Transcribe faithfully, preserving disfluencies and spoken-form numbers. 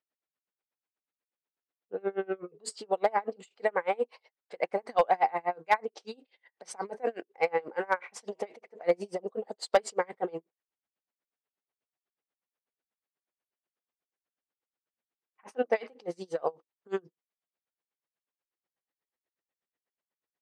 إمم، بُصّي والله عندي مشكلة معاه في الأكلات هو ه هارجع لِك ليه، بس عامةً يعني أنا حاسة إن طريقتِك هتبقى لذيذة، ممكن نحط spicy معاه كمان. حاسة إن طريقتِك لذيذة آه. إمم.